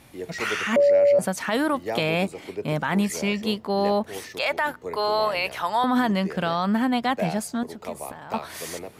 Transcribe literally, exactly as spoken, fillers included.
그래서 자유롭게 예, 많이 즐기고 깨닫고 예, 경험하는 그런 한 해가 되셨으면 좋겠어요.